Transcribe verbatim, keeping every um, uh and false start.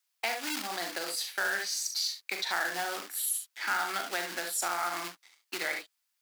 every moment, those first guitar notes come when the song, either I